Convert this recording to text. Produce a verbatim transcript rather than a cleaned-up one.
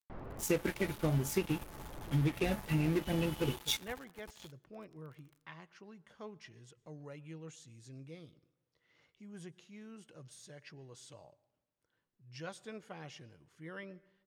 separated from the city and became an independent village. It never gets to the point where he actually coaches a regular season game. He was accused of sexual assault. Justin Fashanu, fearing